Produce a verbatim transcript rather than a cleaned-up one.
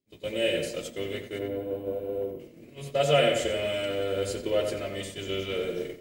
to nie jest, aczkolwiek no, zdarzają się sytuacje na mieście, że, że